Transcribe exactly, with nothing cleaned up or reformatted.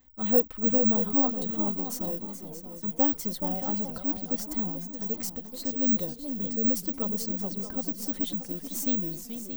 I hope with all my heart to find it so, and that is why I have come to this town and expect to linger until Mister Brotherson has recovered sufficiently to see me.